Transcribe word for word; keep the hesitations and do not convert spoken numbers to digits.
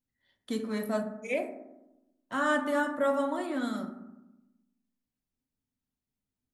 O que que eu ia fazer? Ah, tem uma prova amanhã.